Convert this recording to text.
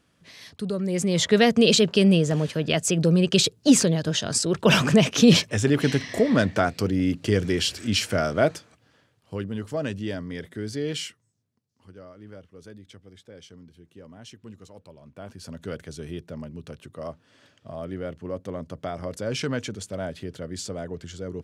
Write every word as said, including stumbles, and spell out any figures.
Tudom nézni és követni, és egyébként nézem, hogy hogy játszik Dominik, és iszonyatosan szurkolok neki. Ez egyébként egy kommentátori kérdést is felvet, hogy mondjuk van egy ilyen mérkőzés, hogy a Liverpool az egyik csapat, és teljesen mindegy, hogy ki a másik, mondjuk az Atalantát, hiszen a következő héten majd mutatjuk a, a Liverpool-Atalanta párharc első meccsét, aztán rá egy hétre visszavágott is az Európa